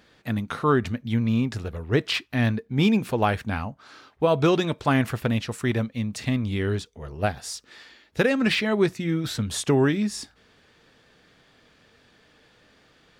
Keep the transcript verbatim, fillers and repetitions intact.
and encouragement you need to live a rich and meaningful life now while building a plan for financial freedom in ten years or less. Today I'm going to share with you some stories